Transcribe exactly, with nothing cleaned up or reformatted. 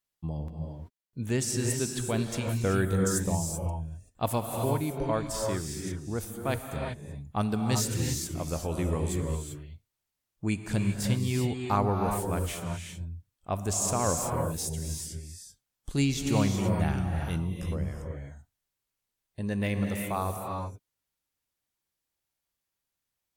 This is the twenty-third installment of a forty-part series reflecting on the mysteries of the Holy Rosary. We continue our reflection of the sorrowful mysteries. Please join me now in prayer. In the name of the Father,